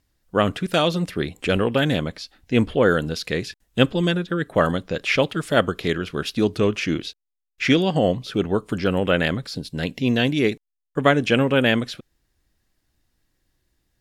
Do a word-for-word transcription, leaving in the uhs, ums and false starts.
Around two thousand three, General Dynamics, the employer in this case, implemented a requirement that shelter fabricators wear steel-toed shoes. Sheila Holmes, who had worked for General Dynamics since nineteen ninety-eight, provided General Dynamics with